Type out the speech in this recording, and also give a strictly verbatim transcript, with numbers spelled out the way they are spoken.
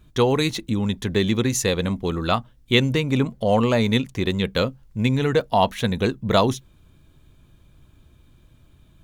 storage unit delivery സേവനം പോലുള്ള എന്തെങ്കിലും ഓൺലൈനിൽ തിരഞ്ഞിട്ട് നിങ്ങളുടെ ഓപ്ഷനുകൾ ബ്രൗസ്